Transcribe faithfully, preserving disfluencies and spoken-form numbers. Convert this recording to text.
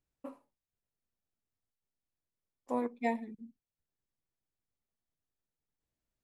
Porque, ajá.